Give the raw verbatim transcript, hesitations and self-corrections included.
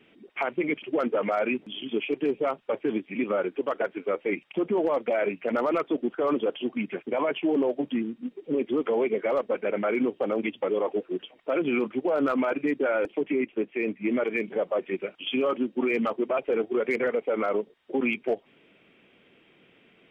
hatenge tichikuwanza mari zvizoshotesa paservice delivery topagadzirisa sei. Totiwo kwagari kana vanatsogutya vano zvatiri kuita ngavachionawo kuti mwedzi wega wega ngavabhadhara mari inofanira kunge ichibhadharwa kofuti. Pane zvino tiri kuwana mari inoita forty-eight percent yemari inenge takabhajeta zvichireva kuti kurema kwebasa rekuru ratinenge takatasana naro kuripo.